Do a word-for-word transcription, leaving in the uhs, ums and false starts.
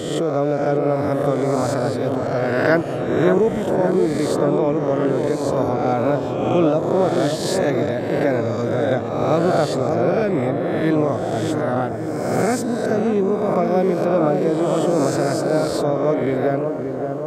shu davlatlar bilan hamkorligi masalasiga to'xtalgan Yevropa O'zbekistonga olib borilayotgan islohotlarni qo'llab-quvvatlash istagida ekanini bildirdi. Bu tafsilotlarni men Elmur tashlaman. Respublikaning Yevropa parlamentida markaziy Osiyo masalasida hisobot bergan